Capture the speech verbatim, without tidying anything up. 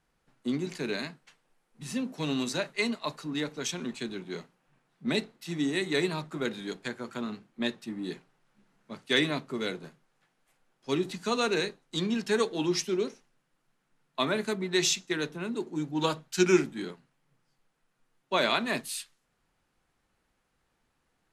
İngiltere bizim konumuza en akıllı yaklaşan ülkedir diyor. Met T V'ye yayın hakkı verdi diyor, P K K'nın Met T V'ye. Bak, yayın hakkı verdi. Politikaları İngiltere oluşturur, Amerika Birleşik Devletleri'ne de uygulattırır diyor. Bayağı net.